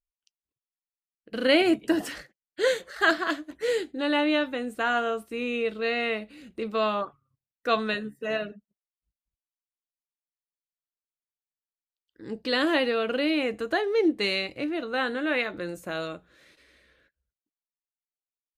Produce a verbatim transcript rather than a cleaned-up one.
Re, tot- no lo había pensado, sí, re, tipo, convencer. Claro, re, totalmente, es verdad, no lo había pensado.